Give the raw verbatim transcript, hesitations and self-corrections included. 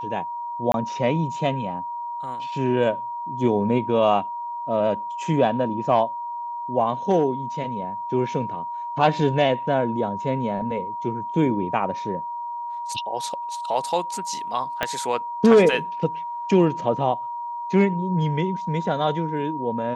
时代，往前一千年是有那个呃屈原的《离骚》，往后一千年就是盛唐，他是在那两千年内就是最伟大的诗人。曹操，曹操自己吗？还是说他是在？对，就是曹操，就是你你没没想到，就是我们